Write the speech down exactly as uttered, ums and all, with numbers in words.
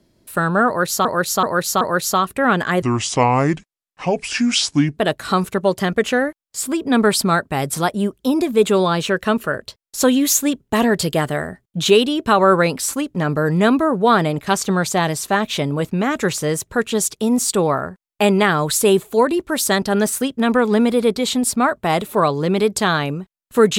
Firmer or, so- or, so- or, so- or softer on either side helps you sleep at a comfortable temperature. Sleep Number smart beds let you individualize your comfort, so you sleep better together. J D Power ranks Sleep Number number one in customer satisfaction with mattresses purchased in-store. And now save forty percent on the Sleep Number limited edition smart bed for a limited time. For